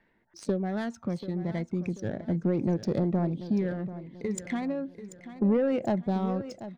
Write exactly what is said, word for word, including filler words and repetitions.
So my last question that I think is a, a great note to end on here is kind of really about